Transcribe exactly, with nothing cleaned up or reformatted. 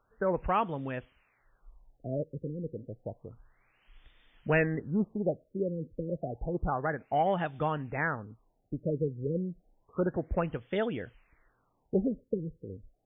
still a problem with uh, economic infrastructure. When you see that C N N, Spotify, PayPal, Reddit all have gone down because of one critical point of failure, this is faster